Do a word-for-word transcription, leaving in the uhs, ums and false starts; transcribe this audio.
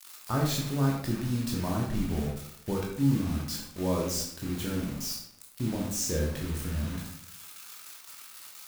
I should like to be to my people what Ulant was to the Germans, he once said to a friend.